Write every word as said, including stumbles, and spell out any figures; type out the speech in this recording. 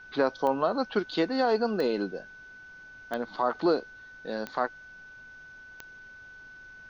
platformlarda Türkiye'de yaygın değildi. Hani farklı e, farklı